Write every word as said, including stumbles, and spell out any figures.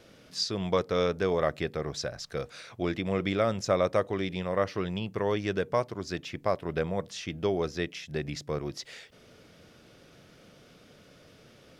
sâmbătă de o rachetă rusească. Ultimul bilanț al atacului din orașul Dnipro e de patruzeci și patru de morți și douăzeci de dispăruți.